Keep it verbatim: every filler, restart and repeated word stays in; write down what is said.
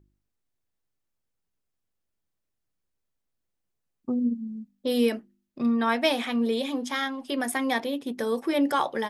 Ừm, thì, ừm, nói về hành lý hành trang khi mà sang Nhật ấy, thì tớ khuyên cậu là